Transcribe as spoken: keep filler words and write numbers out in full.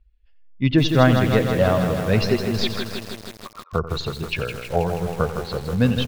You're just trying to get down the basic purpose of the church or the purpose of the ministry.